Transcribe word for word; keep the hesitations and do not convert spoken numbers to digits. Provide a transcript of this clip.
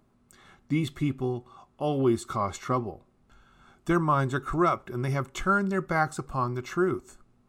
These people always cause trouble. Their minds are corrupt, and they have turned their backs upon the truth.